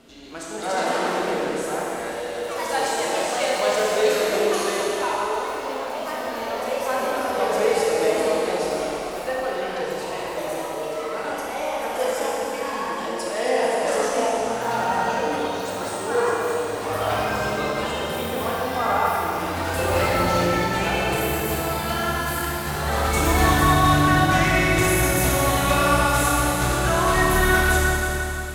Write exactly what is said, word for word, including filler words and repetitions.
Mas como você